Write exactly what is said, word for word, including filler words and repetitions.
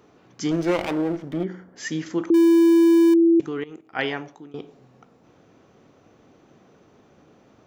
ginger onions beef, seafood goreng, ayam kunyit.